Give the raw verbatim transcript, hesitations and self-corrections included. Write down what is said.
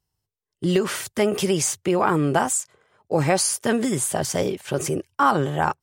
Luften krispig och andas och hösten visar sig från sin allra